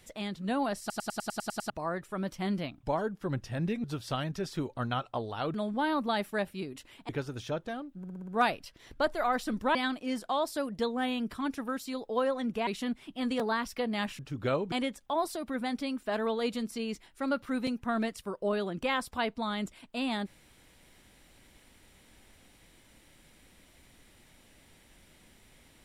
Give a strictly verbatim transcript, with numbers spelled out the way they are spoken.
And NOAA barred from attending. Barred from attending of scientists who are not allowed in a wildlife refuge. Because of the shutdown? Right. But there are some bright down is also delaying controversial oil and gas in the Alaska National to go. And it's also preventing federal agencies from approving permits for oil and gas pipelines and